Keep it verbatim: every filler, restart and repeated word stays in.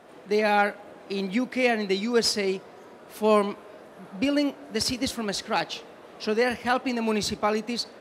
They are in U K and in the U S A for building the cities from scratch. So they are helping the municipalities